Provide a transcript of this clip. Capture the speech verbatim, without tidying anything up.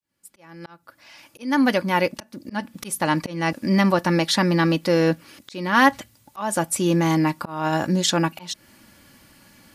Én nem vagyok nyári, tehát nagy tisztelem tényleg, nem voltam még semmin, amit ő csinált. Az a címe ennek a műsornak,